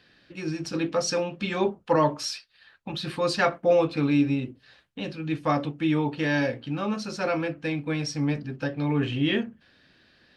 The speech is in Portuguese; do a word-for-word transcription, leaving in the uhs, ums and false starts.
requisitos ali para ser um P O proxy, como se fosse a ponte ali de, entre, de fato, o P O que, é, que não necessariamente tem conhecimento de tecnologia,